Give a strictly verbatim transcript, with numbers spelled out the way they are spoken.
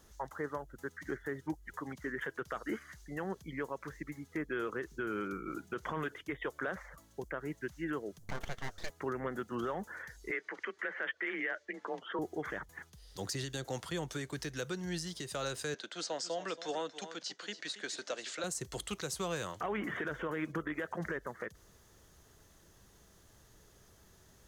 en pré-vente depuis le Facebook du comité des fêtes de Pardis. Sinon, il y aura possibilité de, de, de prendre le ticket sur place au tarif de dix euros pour le moins de douze ans. Et pour toute place achetée, il y a une console offerte. Donc si j'ai bien compris, on peut écouter de la bonne musique et faire la fête tous ensemble pour un tout petit prix, puisque ce tarif-là, c'est pour toute la soirée. Hein. Ah oui, c'est la soirée bodega complète en fait.